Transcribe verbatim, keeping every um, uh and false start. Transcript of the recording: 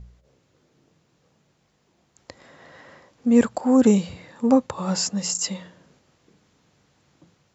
меркурий в опасности